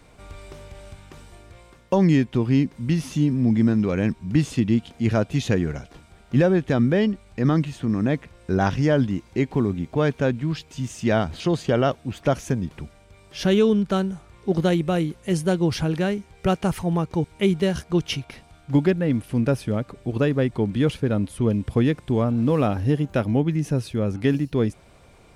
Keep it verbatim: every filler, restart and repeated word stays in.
Ongi etorri bizi mugimenduaren bizirik irrati saiorat. Hilabetean behin, emankizun honek larrialdi ekologikoa eta justizia soziala uztartzen ditu. Saio untan, Urdaibai ez dago salgai, plataformako eider gotxik. Guggenheim Fundazioak Urdaibaiko biosferan zuen proiektua nola herritar mobilizazioaz gelditua izan.